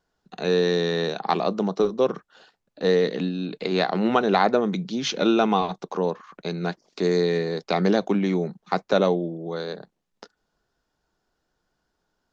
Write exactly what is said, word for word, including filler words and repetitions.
آه، على قد ما تقدر. آه، ال- هي عموما العادة ما بتجيش إلا مع التكرار، إنك آه، تعملها كل يوم، حتى لو